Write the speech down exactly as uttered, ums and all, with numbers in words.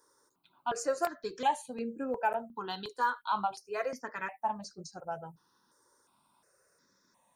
Els seus articles sovint provocaven polèmica amb els diaris de caràcter més conservador.